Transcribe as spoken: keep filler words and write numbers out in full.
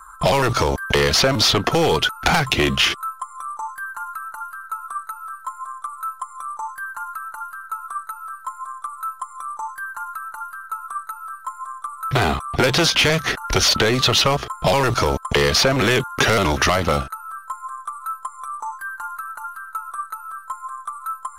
Oracle A S M Support Package. Now, let us check the status of Oracle A S M lib kernel driver.